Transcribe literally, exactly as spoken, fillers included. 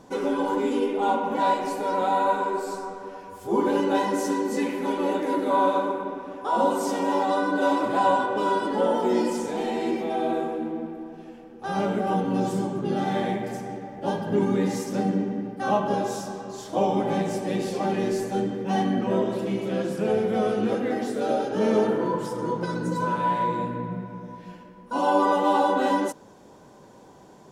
Glorie am Rijksterhuis. Voelen mensen zich gelukkiger als ze een ander helpen of iets geven. Uit onderzoek blijkt dat bloemisten, kappers, schoonheidsspecialisten en loodgieters de gelukkigste beroepsgroepen zijn.